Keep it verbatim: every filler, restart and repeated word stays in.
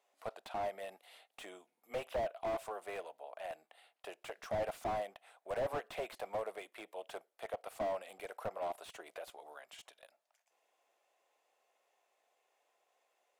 put the time in to make that offer available and to, to try to find whatever it takes to motivate people to pick up the phone and get a criminal off the street. That's what we're interested in.